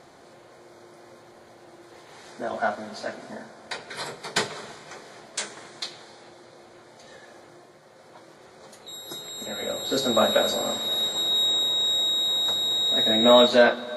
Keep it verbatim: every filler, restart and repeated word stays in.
That'll happen in a second here. There we go. System bypass on. I can acknowledge that.